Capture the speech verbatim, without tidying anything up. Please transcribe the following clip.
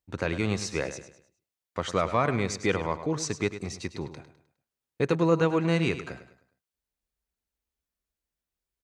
в батальоне связи. Пошла в армию с первого курса пединститута. Это было довольно редко.